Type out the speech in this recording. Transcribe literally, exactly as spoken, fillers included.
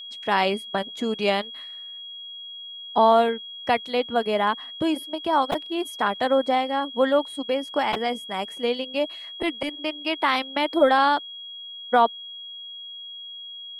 Fries, Manchurian और cutlet वगैरह। तो इसमें क्या होगा कि ये स्टार्टर हो जाएगा, वो लोग सुबह इसको एज अ स्नैक्स ले लेंगे। फिर दिन दिन के टाइम में थोड़ा